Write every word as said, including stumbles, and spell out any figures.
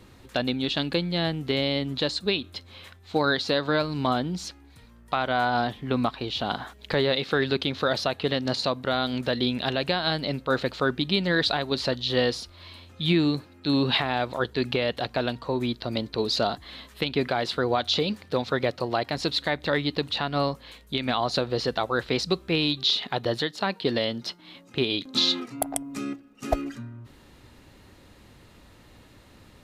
tanim nyo siyang ganyan, then just wait for several months para lumaki siya. Kaya if you're looking for a succulent na sobrang daling alagaan and perfect for beginners, I would suggest you to have or to get a Kalanchoe tomentosa. Thank you guys for watching. Don't forget to like and subscribe to our YouTube channel. You may also visit our Facebook page at Desert Succulent P H.